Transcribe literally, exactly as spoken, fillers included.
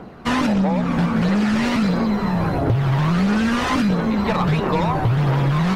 Izquierda cinco.